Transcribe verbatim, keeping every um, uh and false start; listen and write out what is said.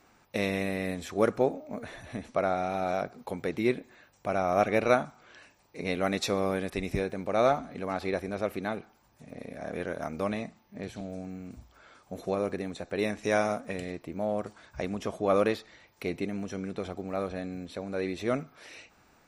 en su cuerpo para competir, para dar guerra. Eh, lo han hecho en este inicio de temporada y lo van a seguir haciendo hasta el final. Eh, a ver, Andone es un, un jugador que tiene mucha experiencia, eh, Timor, hay muchos jugadores que tienen muchos minutos acumulados en segunda división